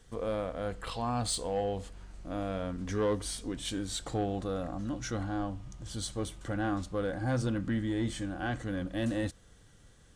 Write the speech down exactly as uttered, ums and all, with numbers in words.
Uh, a class of um, drugs which is called, uh, I'm not sure how this is supposed to be pronounced, but it has an abbreviation, acronym, N S